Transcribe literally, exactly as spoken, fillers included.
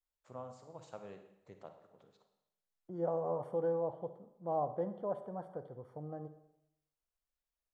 フランス語が喋れてたってことですか？いやー、それはほと、まあ、勉強はしてましたけど、そんなに